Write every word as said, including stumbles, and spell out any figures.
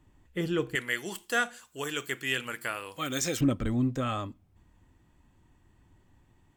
¿Es lo que me gusta o es lo que pide el mercado? Bueno, esa es una pregunta